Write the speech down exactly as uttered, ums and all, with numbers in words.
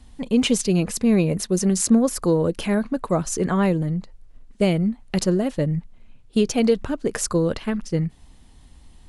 An interesting experience was in a small school at Carrickmacross in Ireland. Then, at eleven, he attended public school at Hampton.